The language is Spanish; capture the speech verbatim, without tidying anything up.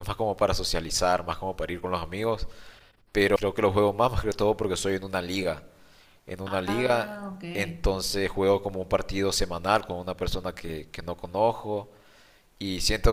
más como para socializar, más como para ir con los amigos, pero creo que lo juego más, más que todo porque soy en una liga. En una liga, Ah, ok. entonces juego como un partido semanal con una persona que, que no conozco y siento